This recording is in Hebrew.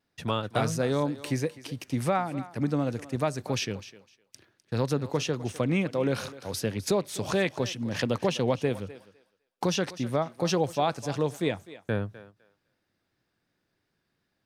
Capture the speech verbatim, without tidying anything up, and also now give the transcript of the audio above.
אז היום, כי כתיבה, אני תמיד אומר את זה, כתיבה זה כושר. כשאתה רוצה בכושר גופני, אתה הולך, אתה עושה ריצות, שוחק, חדר כושר, whatever. כושר כתיבה, כושר הופעה, אתה צריך להופיע.